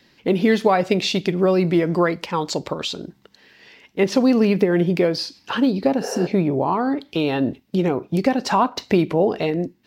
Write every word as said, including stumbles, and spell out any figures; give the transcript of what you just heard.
And here's why I think she could really be a great counsel person. And so we leave there and he goes, honey, you got to see who you are. And, you know, you got to talk to people and